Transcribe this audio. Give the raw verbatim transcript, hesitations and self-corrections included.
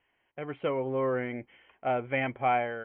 ever so alluring uh, vampire